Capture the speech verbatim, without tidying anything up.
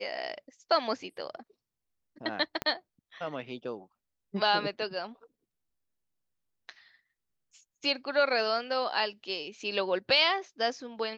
Ya, es famosito. Va, Ah, famosito. Va, me toca. Círculo redondo al que si lo golpeas das un buen